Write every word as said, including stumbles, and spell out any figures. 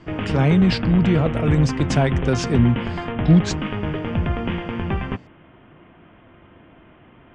Eine kleine Studie hat allerdings gezeigt, dass in gut